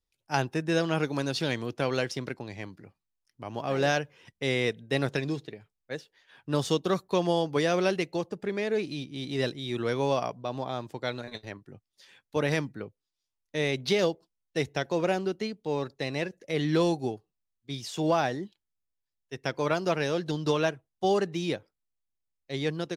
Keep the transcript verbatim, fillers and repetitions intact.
Antes de dar una recomendación, a mí me gusta hablar siempre con ejemplos. Vamos a Vale. hablar eh, de nuestra industria, ¿ves? Nosotros como, voy a hablar de costos primero y, y, y, de, y luego a, vamos a enfocarnos en el ejemplo. Por ejemplo, eh, Yelp te está cobrando a ti por tener el logo visual, te está cobrando alrededor de un dólar por día. Ellos no te